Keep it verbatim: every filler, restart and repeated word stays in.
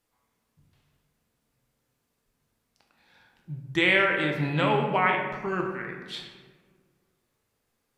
There is no white privilege.